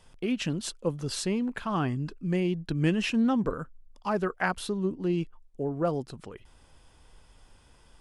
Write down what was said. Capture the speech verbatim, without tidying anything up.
Agents of the same kind may diminish in number, either absolutely or relatively.